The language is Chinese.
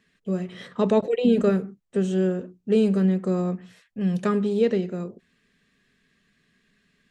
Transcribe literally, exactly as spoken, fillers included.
对，然后包括另一个就是另一个那个嗯刚毕业的一个